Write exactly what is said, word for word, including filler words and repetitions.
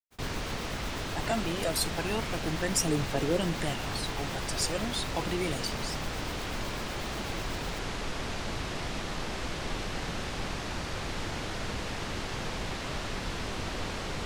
A canvi, el superior recompensa l'inferior amb terres, compensacions o privilegis.